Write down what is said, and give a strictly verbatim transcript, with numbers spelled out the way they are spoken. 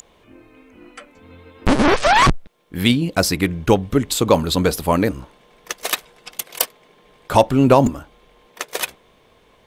Vi er sikkert dobbelt så gamle som bestefaren din. Cappelen Dam.